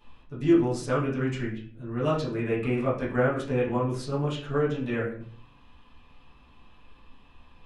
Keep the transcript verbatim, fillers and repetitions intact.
The bugles sounded the retreat, and reluctantly they gave up the ground which they had won with so much courage and daring.